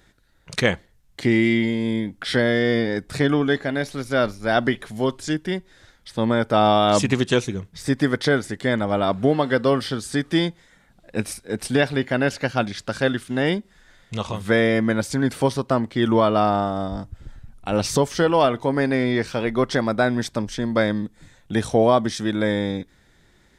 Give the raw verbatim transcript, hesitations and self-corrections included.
כן. כי כשהתחילו להיכנס לזה, אז זה היה בעקבות סיטי, זאת אומרת... סיטי וצ'לסי גם. סיטי וצ'לסי, כן, אבל הבום הגדול של סיטי הצליח להיכנס ככה, להשתחל לפני, נכון. ומנסים לתפוס אותם כאילו על, ה... על הסוף שלו, על כל מיני חריגות שהם עדיין משתמשים בהם לכאורה בשביל